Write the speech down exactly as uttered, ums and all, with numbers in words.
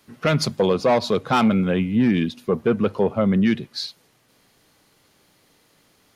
The principle is also commonly used for biblical hermeneutics.